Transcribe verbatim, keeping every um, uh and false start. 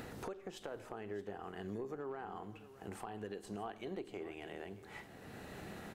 Put your stud finder down and move it around and find that it's not indicating anything.